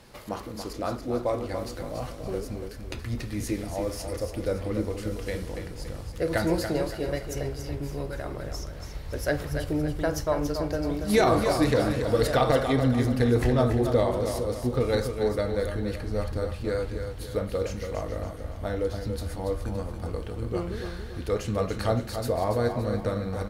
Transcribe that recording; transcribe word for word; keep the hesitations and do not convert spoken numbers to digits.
macht uns das Land urbar, die haben es gemacht. Das sind Gebiete, die sehen aus, als ob du dann Hollywood-Film drehen wolltest. Ja, ja, wir mussten ja auch hier wegziehen, die Siebenburger damals. Weil es einfach nicht genug Platz war, um das Unternehmen zu Ja, ja sicherlich. Aber es gab halt eben diesen Telefonanruf da aus, aus Bukarest, wo dann der König gesagt hat, hier, hier zu seinem deutschen Schwager, meine Leute sind zu faul, bringen noch ein paar Leute rüber. Die Deutschen waren bekannt zu arbeiten und dann hat